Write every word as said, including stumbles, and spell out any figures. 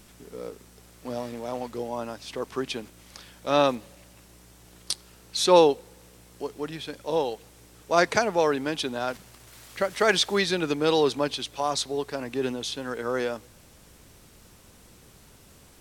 Uh, well, anyway, I won't go on. I start preaching. Um, so, what, what do you say? Oh, well, I kind of already mentioned that. Try, try to squeeze into the middle as much as possible, kind of get in the center area.